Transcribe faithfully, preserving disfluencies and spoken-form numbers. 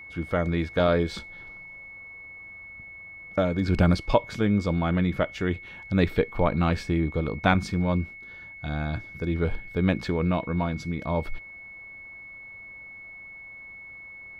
So we found these guys. Uh, these were done as Poxlings on my mini factory, and they fit quite nicely. We've got a little dancing one uh, that either, if they meant to or not, reminds me of